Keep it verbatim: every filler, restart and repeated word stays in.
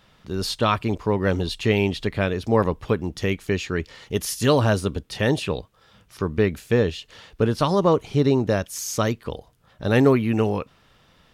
The stocking program has changed to kind of, it's more of a put and take fishery. It still has the potential for big fish, but it's all about hitting that cycle. And I know you know